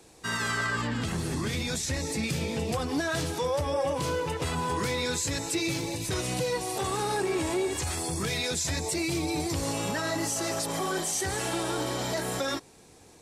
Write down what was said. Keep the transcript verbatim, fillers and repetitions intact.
Radio City one ninety-four, Radio City fifty forty-eight, Radio City ninety-six point seven F M.